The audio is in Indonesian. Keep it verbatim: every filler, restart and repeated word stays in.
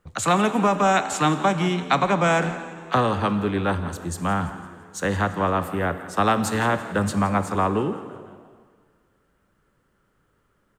Assalamualaikum Bapak, selamat pagi, apa kabar? Alhamdulillah Mas Bisma, sehat walafiat. Salam sehat dan semangat selalu.